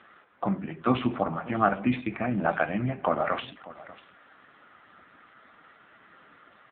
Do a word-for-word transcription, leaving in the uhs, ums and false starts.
Completó su formación artística en la Academia Colarossi.